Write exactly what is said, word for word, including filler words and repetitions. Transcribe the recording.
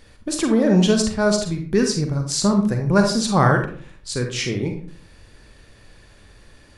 "Mister Wren just has to be busy about something, bless his heart," said she.